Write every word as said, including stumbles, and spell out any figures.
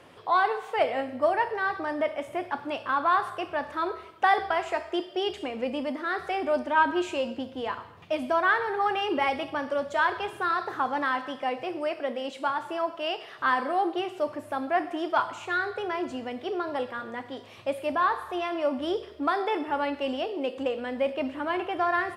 और फिर गोरखनाथ मंदिर स्थित अपने आवास के प्रथम तल पर शक्तिपीठ में विधि विधान से रुद्राभिषेक भी किया। इस दौरान उन्होंने वैदिक मंत्रोच्चार के साथ हवन आरती करते हुए प्रदेशवासियों के आरोग्य, सुख, समृद्धि व शांतिमय जीवन की मंगल कामना की। इसके बाद सीएम योगी मंदिर भ्रमण के लिए निकले। मंदिर के भ्रमण के दौरान